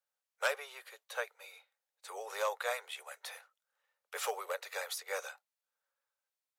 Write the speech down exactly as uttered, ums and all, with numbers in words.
Maybe you could take me to all the old games you went to, before we went to games together.